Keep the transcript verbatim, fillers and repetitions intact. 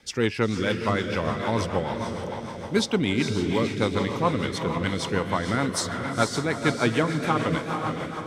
administration led by John Osborne. Mister Mead, who worked as an economist in the Ministry of Finance, has selected a young cabinet